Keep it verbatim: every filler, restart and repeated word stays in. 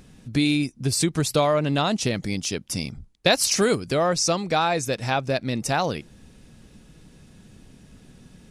be the superstar on a non-championship team. That's true. There are some guys that have that mentality.